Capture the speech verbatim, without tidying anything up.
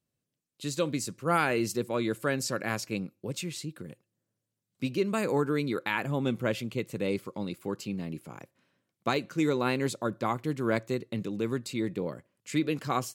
Just don't be surprised if all your friends start asking, what's your secret? Begin by ordering your at-home impression kit today for only fourteen ninety-five dollars. Bite Clear aligners are doctor-directed and delivered to your door. Treatment costs